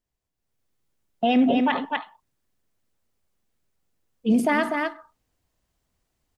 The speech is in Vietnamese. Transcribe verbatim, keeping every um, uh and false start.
Em cũng vậy. Chính xác.